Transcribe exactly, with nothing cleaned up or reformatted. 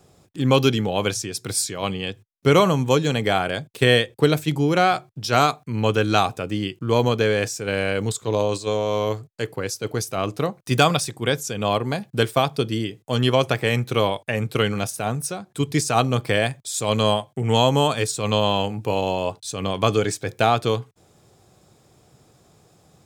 il modo di muoversi, espressioni e... Però non voglio negare che quella figura già modellata di l'uomo deve essere muscoloso e questo e quest'altro ti dà una sicurezza enorme del fatto di ogni volta che entro entro in una stanza tutti sanno che sono un uomo e sono un po' sono vado rispettato.